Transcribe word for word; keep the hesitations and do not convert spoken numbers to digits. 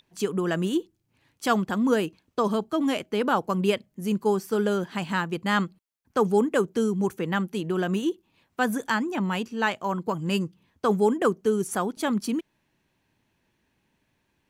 triệu đô la Mỹ. Trong tháng mười, tổ hợp công nghệ tế bào quang điện Jinko Solar Hai Hà Việt Nam, tổng vốn đầu tư một phẩy năm tỷ đô la Mỹ và dự án nhà máy Lion Quảng Ninh, tổng vốn đầu tư sáu trăm chín mươi